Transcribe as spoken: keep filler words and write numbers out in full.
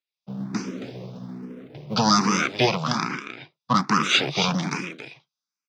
Глава первая. Пропавшие пирамиды.